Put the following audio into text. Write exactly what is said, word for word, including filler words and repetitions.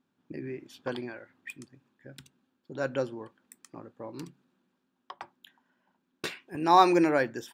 maybe spelling error or something. Okay, so that does work, not a problem. And now I'm going to write this